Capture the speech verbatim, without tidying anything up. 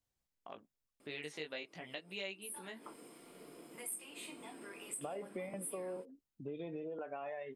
और पेड़ से भाई ठंडक भी आएगी तुम्हें। भाई पेड़ तो धीरे धीरे लगाया ही